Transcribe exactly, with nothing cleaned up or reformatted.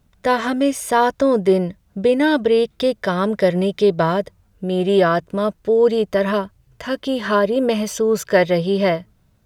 ताहमें सातों दिन बिना ब्रेक के काम करने के बाद मेरी आत्मा पूरी तरह थकी हारी महसूस कर रही है।